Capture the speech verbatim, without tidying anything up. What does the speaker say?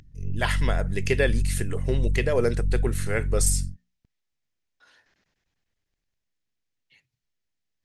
لحمة قبل كده ليك في اللحوم وكده، ولا انت بتاكل فراخ بس؟